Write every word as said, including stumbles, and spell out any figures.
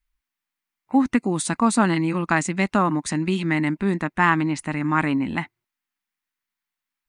Huhtikuussa Kosonen julkaisi vetoomuksen Viimeinen pyyntö pääministeri Marinille.